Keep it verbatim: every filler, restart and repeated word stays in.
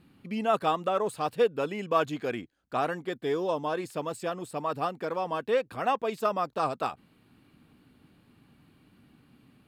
ઈ.બી.ના કામદારો સાથે દલીલબાજી કરી કારણ કે તેઓ અમારી સમસ્યાનું સમાધાન કરવા માટે ઘણા પૈસા માંગતા હતા.